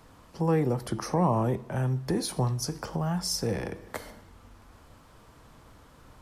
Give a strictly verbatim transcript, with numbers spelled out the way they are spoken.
Play Love to Cry, and this one's a classic.